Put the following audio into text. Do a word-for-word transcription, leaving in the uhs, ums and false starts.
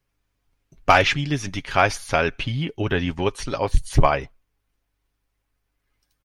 Beispiele sind die Kreiszahl Pi oder die Wurzel aus zwei.